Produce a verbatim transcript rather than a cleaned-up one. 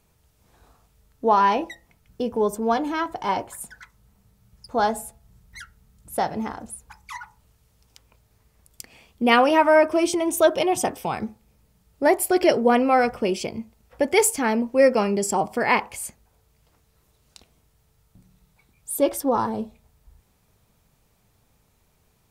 y equals one half x plus seven halves. Now we have our equation in slope-intercept form. Let's look at one more equation, but this time we're going to solve for x. six y